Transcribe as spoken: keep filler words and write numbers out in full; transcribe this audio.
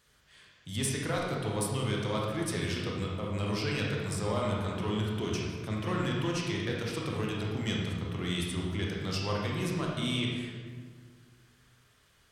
Если кратко, то в основе этого открытия лежит обнаружение так называемых контрольных точек. Контрольные точки – это что-то вроде документов, которые есть у клеток нашего организма, и